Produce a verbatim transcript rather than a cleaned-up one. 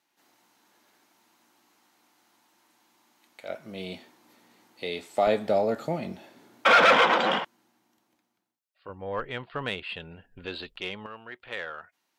Got me a five dollar coin. For more information, visit Game Room Repair